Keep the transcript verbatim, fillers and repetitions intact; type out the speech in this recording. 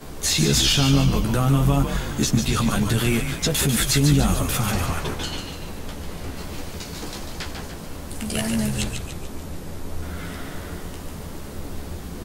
Hier ist Shana Bogdanova, ist mit ihrem Andrei seit fünfzehn Jahren verheiratet. Die andere.